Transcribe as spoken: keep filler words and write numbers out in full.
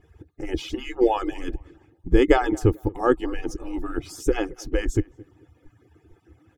and she wanted, they got into arguments over sex, basically.